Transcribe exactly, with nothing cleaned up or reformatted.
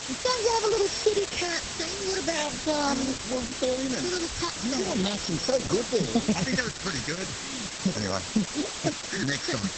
Don't you have a little kitty cat thing? What about, um... What's going on? A little cat thing? You're matching so good there. I think that was pretty good. Anyway, next time.